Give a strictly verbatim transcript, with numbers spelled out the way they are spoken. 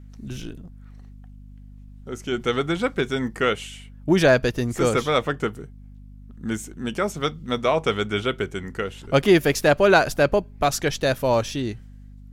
Je... Parce que t'avais déjà pété une coche. Oui, j'avais pété une ça, coche. C'était pas la fois que t'as... Mais, mais quand ça fait mettre dehors, t'avais déjà pété une coche. Là. Ok, fait que c'était pas, la... c'était pas parce que j'étais fâché.